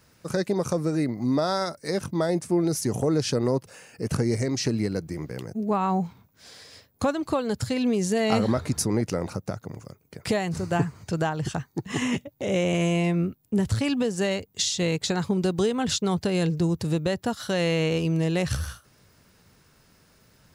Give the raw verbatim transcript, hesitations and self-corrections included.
לשחק עם החברים. מה, איך מיינדפולנס יכול לשנות את חייהם של ילדים באמת? וואו. קודם כל נתחיל מזה... הרמה קיצונית להנחתה כמובן. כן, כן תודה, תודה לך. נתחיל בזה שכשאנחנו מדברים על שנות הילדות, ובטח אם נלך